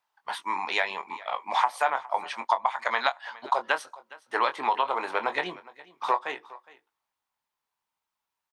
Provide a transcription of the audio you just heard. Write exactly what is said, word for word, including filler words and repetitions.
يعني محسنه او مش مقبحه كمان، لا مقدسه. دلوقتي الموضوع ده بالنسبه لنا جريمه اخلاقيه.